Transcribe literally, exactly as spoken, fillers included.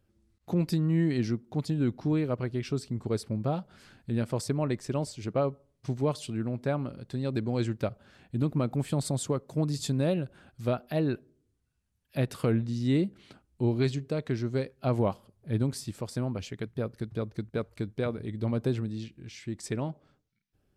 continue et je continue de courir après quelque chose qui ne me correspond pas, eh bien forcément, l'excellence, je ne vais pas pouvoir sur du long terme tenir des bons résultats. Et donc, ma confiance en soi conditionnelle va, elle, être liée aux résultats que je vais avoir. Et donc, si forcément, bah, je fais que de perdre, que de perdre, que de perdre, que de perdre, et que dans ma tête, je me dis, je suis excellent,